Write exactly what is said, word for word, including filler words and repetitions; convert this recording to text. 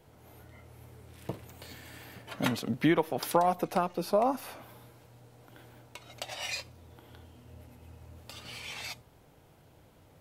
And some beautiful froth to top this off.